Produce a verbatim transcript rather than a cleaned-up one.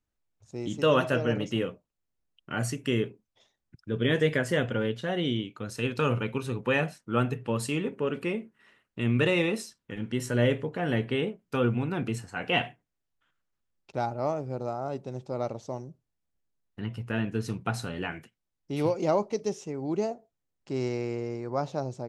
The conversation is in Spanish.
Sí, Y sí, todo va a tenés estar toda la razón. permitido. Así que lo primero que tienes que hacer es aprovechar y conseguir todos los recursos que puedas lo antes posible porque en breves empieza la época en la que todo el mundo empieza a saquear. Claro, es verdad, ahí tenés toda la razón. Tenés que estar entonces un paso adelante. ¿Y, vo- y a vos qué te asegura que vayas a